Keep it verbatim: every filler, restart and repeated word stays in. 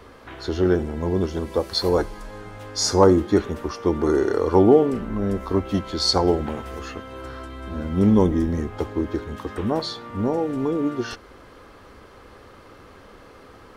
К сожалению, мы вынуждены туда посылать свою технику, чтобы рулон крутить из соломы, потому что немногие имеют такую технику, как у нас, но мы, видишь,